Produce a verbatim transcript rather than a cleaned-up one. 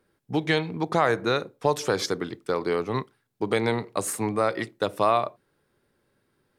Bugün bu kaydı Podfresh'le birlikte alıyorum. Bu benim aslında ilk defa